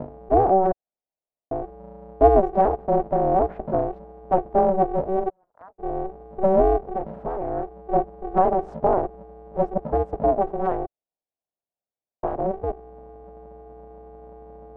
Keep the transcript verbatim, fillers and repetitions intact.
Or it is doubtful if their worshippers, like those of the age of Acme, believed that fire, the vital spark, was the principle of life.